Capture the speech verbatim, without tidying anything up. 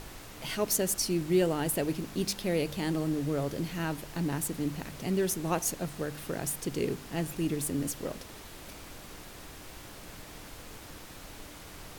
helps us to realize that we can each carry a candle in the world and have a massive impact. And there's lots of work for us to do as leaders in this world.